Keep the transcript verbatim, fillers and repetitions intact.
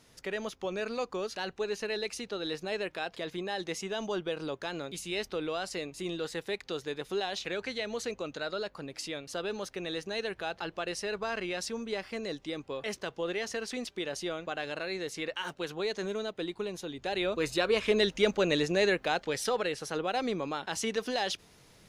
queremos poner locos, tal puede ser el éxito del Snyder Cut que al final decidan volverlo canon. Y si esto lo hacen sin los efectos de The Flash, creo que ya hemos encontrado la conexión. Sabemos que en el Snyder Cut al parecer Barry hace un viaje en el tiempo. Esta podría ser su inspiración para agarrar y decir, ah, pues voy a tener una película en solitario, pues ya viajé en el tiempo en el Snyder Cut, pues sobres a salvar a mi mamá. Así The Flash